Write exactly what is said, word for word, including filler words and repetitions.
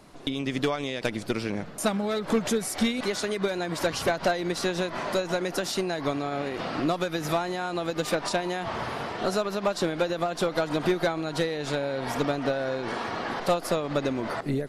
I indywidualnie, jak i w drużynie. Samuel Kulczyski. Jeszcze nie byłem na Mistrzostwach Świata i myślę, że to jest dla mnie coś innego. No, nowe wyzwania, nowe doświadczenie. No zobaczymy, będę walczył o każdą piłkę, mam nadzieję, że zdobędę to, co będę mógł.